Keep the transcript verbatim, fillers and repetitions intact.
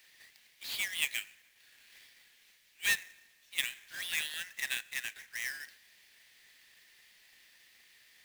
Here you go. When, you know, early on in a, in a career,